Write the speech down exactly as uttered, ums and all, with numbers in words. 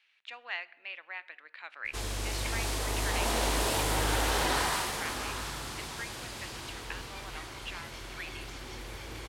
Joeg made a rapid recovery. His strength returning to and frequent visits to Ethel and Uncle John's three nieces.